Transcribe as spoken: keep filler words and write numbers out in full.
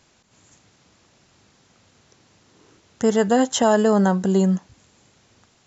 передача алена блин